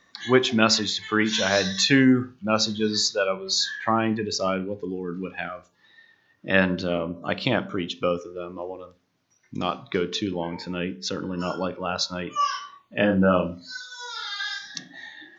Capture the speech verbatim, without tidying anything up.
which message to preach. I had two messages that I was trying to decide what the Lord would have. And um, I can't preach both of them. I want to not go too long tonight, certainly not like last night. And um,